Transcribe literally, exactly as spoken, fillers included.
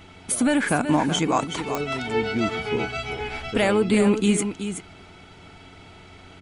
Svrha mog života. Preludijum iz